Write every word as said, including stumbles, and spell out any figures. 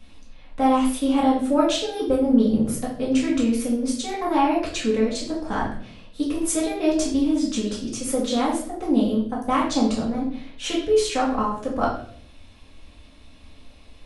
that as he had unfortunately been the means of introducing Mister Alaric Tudor to the club, he considered it to be his duty to suggest that the name of that gentleman should be struck off the book.